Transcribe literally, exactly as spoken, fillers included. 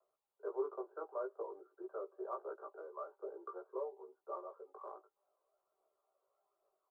Er wurde Konzertmeister und später Theaterkapellmeister in Breslau und danach in Prag.